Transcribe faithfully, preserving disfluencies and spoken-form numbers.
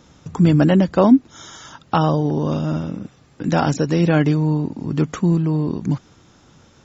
کومې مننه کوم او د ازادۍ راډیو د ټولو